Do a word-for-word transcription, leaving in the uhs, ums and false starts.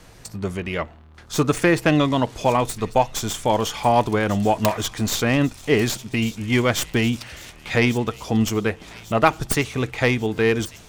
of the video. So the first thing I'm going to pull out of the box as far as hardware and whatnot is concerned is the U S B cable that comes with it. Now that particular cable there is